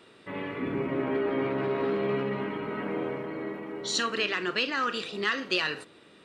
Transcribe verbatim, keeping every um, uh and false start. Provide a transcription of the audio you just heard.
Sobre la novela original de Alfonso.